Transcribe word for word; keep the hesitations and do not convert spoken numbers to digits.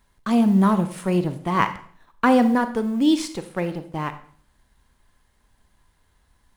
I am not afraid of that. I am not the least afraid of that.